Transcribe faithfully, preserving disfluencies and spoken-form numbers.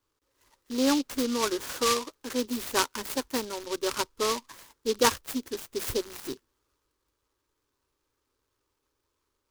Léon Clément Le Fort rédigea un certain nombre de rapports et d'articles spécialisés.